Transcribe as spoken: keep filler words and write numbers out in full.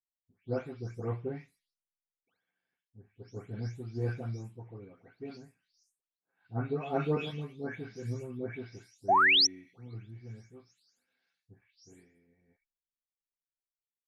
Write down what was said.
Gracias, profe. Este, pues en estos días ando un poco de vacaciones. Ando, ando en unos meses, en unos meses, este, ¿cómo les dicen estos? Este,